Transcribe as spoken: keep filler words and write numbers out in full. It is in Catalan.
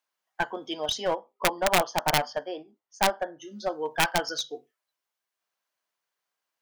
A continuació, com no vol separar-se d'ell, salten junts al volcà que els escup.